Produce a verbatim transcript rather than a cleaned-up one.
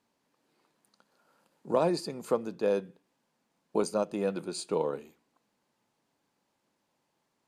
Rising from the dead was not the end of his story.